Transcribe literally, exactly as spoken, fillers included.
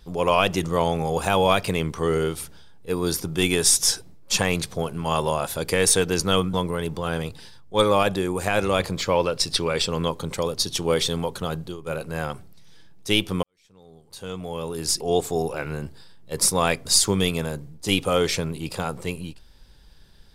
what I did wrong or how I can improve. It was the biggest change point in my life, okay? So there's no longer any blaming. What did I do? How did I control that situation or not control that situation, and what can I do about it now? Deep emotional turmoil is awful, and it's like swimming in a deep ocean that you can't think. You